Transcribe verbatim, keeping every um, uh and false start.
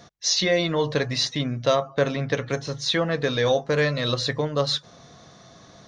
Si è inoltre distinta per l'interpretazione delle opere nella seconda scuola.